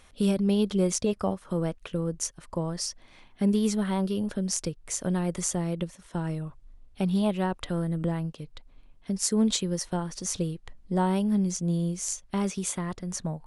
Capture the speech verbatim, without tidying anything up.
He had made Liz take off her wet clothes, of course, and these were hanging from sticks on either side of the fire, and he had wrapped her in a blanket, and soon she was fast asleep, lying on his knees as he sat and smoked.